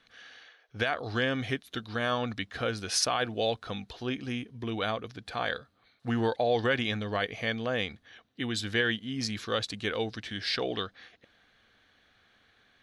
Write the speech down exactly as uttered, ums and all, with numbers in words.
That rim hits the ground because the sidewall completely blew out of the tire. We were already in the right-hand lane. It was very easy for us to get over to the shoulder.